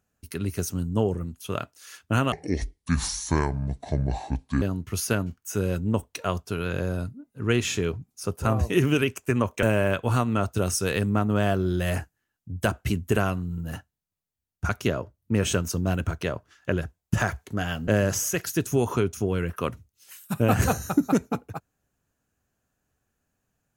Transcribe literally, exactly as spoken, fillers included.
lika som enormt sådär. Men han har åttiofem komma sjuttioen procent knockout eh, ratio, så att han wow. är riktigt knockout. Eh, och han möter alltså Emanuele Dapidran Pacquiao, mer känd som Manny Pacquiao, eller Pac-Man. Eh, sextiotvå sju två i rekord.